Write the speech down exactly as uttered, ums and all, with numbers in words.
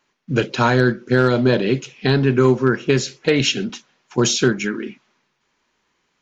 The tired paramedic handed over his patient for surgery.